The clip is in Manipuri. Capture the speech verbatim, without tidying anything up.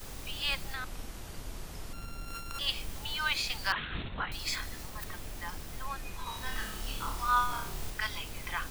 ꯚꯤꯌꯦꯠꯅꯥꯝ ꯒꯤ ꯃꯤꯑꯣꯏꯁꯤꯡꯒ ꯋꯥꯔꯤ ꯁꯥꯟꯅꯕ ꯃꯇꯝꯗ ꯂꯣꯟ ꯐꯥꯎꯅꯕꯒꯤ ꯑꯋꯥꯕꯒ ꯂꯩꯒꯗ꯭ꯔꯥ?